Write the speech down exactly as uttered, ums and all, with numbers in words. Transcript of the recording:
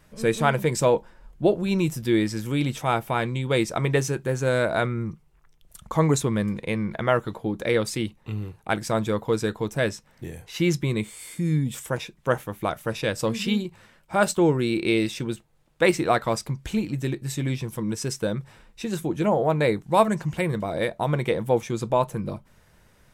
So mm-hmm. he's trying to think. So what we need to do is is really try to find new ways. I mean, there's a there's a um, congresswoman in America called A O C, mm-hmm. Alexandria Ocasio-Cortez. Yeah, she's been a huge fresh breath of like fresh air. So mm-hmm. she, her story is she was basically like us, completely disillusioned from the system. She just thought, you know what, one day, rather than complaining about it, I'm going to get involved. She was a bartender.